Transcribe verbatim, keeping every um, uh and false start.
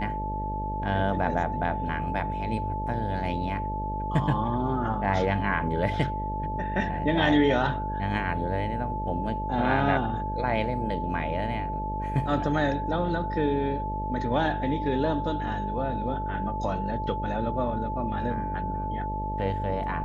นะเออแบบแบบแบบหนังแบบแฮร์รี่พอตเตอร์อะไรเงี้ยอ๋อใช่ยังอ่านอยู่เลยใช่ยังใช่งานอยู่อีกเหรอยังอ่านอยู่เลยนี่ต้องผมอ่มาแบบาไล่เล่มหนึ่งใหม่แล้วเนี่ย เอาทำไมแล้วแล้วคือหมายถึงว่าอันนี้คือเริ่มต้นอ่านหรือว่าหรือว่าอ่านมาก่อนแล้วจบมาแล้วแล้วก็แล้วก็มาอ่เริ่มอ่านใหม่าเนี่ยเคยเคยอ่าน